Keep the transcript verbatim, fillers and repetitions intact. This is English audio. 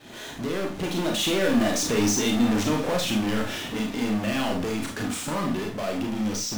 They're picking up share in that space, and there's no question there. And, and now they've confirmed it by giving us some